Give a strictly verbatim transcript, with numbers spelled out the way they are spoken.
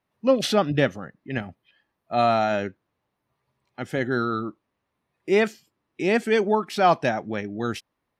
a little something different, you know. Uh, I figure if if it works out that way, where